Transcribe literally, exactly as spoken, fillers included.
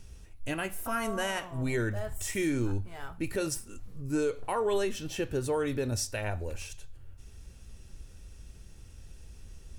And I find oh, that weird too, yeah. because the our relationship has already been established.